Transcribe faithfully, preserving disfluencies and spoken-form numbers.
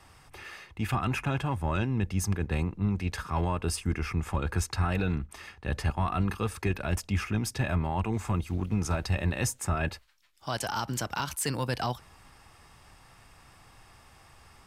Die Veranstalter wollen mit diesem Gedenken die Trauer des jüdischen Volkes teilen. Der Terrorangriff gilt als die schlimmste Ermordung von Juden seit der N S-Zeit. Heute Abend ab achtzehn Uhr wird auch